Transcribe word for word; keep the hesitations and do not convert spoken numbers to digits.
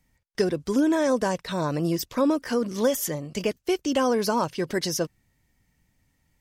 Go to Blue Nile dot com and use promo code LISTEN to get fifty dollars off your purchase of